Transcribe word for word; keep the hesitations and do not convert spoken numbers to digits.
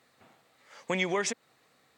When you worship